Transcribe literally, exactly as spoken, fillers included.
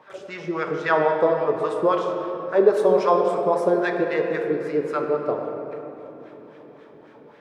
prestígio é região autónoma dos Açores, ainda São João dos Conselhos é que ainda tem a freguesia de Santo Antão.